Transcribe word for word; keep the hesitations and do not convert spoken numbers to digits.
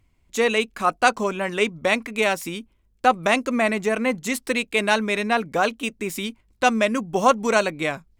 ਬੱਚੇ ਲਈ ਖਾਤਾ ਖੋਲ੍ਹਣ ਲਈ ਬੈਂਕ ਗਿਆ ਸੀ ਤਾਂ ਬੈਂਕ ਮੈਨੇਜਰ ਨੇ ਜਿਸ ਤਰੀਕੇ ਨਾਲ ਮੇਰੇ ਨਾਲ ਗੱਲ ਕੀਤੀ ਸੀ ਤਾਂ ਮੈਨੂੰ ਬਹੁਤ ਬੁਰਾ ਲੱਗਿਆ।